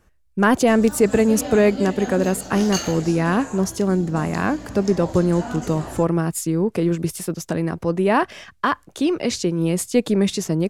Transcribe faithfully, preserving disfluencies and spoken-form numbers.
Máte ambície preniesť projekt napríklad raz aj na pódia, no ste len dvaja. Kto by doplnil túto formáciu, keď už by ste sa dostali na pódia? A kým ešte nie ste, kým ešte sa